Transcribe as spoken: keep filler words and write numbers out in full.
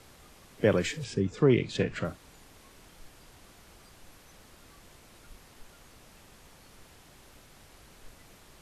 embellish C three, et cetera.